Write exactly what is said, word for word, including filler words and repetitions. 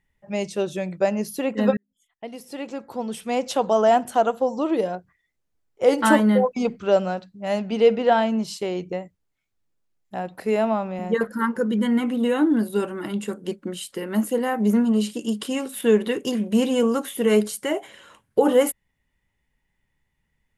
Yapmaya çalışıyorsun gibi. Hani sürekli böyle, Evet, hani sürekli konuşmaya çabalayan taraf olur ya. En çok aynen. o yıpranır. Yani birebir aynı şeydi. Ya kıyamam yani. Ya kanka bir de ne biliyor musun zoruma en çok gitmişti? Mesela bizim ilişki iki yıl sürdü. İlk bir yıllık süreçte o